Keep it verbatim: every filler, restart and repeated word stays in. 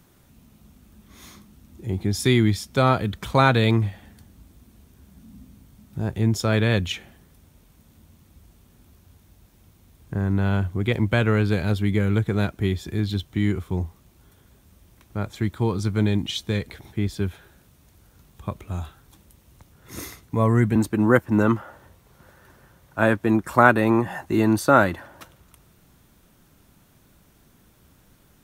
And you can see we started cladding that inside edge, and uh, we're getting better as it as we go. Look at that piece, it is just beautiful. About three quarters of an inch thick piece of poplar. While Ruben's been ripping them, I have been cladding the inside.